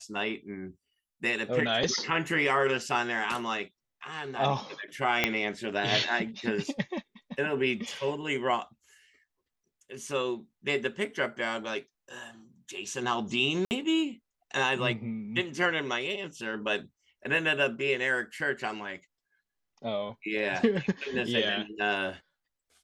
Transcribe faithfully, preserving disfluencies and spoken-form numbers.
night, and they had a picture oh, nice. of country artists on there. I'm like, I'm not oh. gonna try and answer that because it'll be totally wrong. So they had the picture up there. I'm like, um, Jason Aldean, maybe, and I like mm-hmm. didn't turn in my answer, but it ended up being Eric Church. I'm like, oh yeah, yeah. And, uh,